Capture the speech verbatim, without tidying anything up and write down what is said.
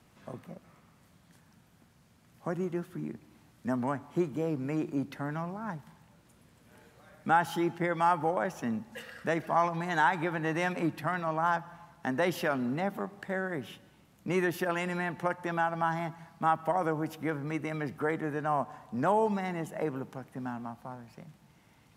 Okay. What did he do for you? Number one, he gave me eternal life. My sheep hear my voice, and they follow me, and I give unto them eternal life, and they shall never perish. Neither shall any man pluck them out of my hand. My Father which giveth me them is greater than all. No man is able to pluck them out of my Father's hand.